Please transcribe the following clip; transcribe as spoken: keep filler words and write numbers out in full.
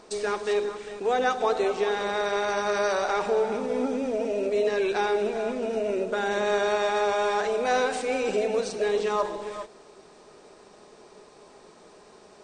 ولقد جاءهم من الأنباء ما فيه مزدجر